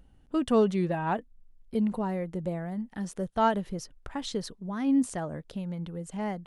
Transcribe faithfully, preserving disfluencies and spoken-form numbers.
"Who told you that?" inquired the Baron, as the thought of his precious wine cellar came into his head.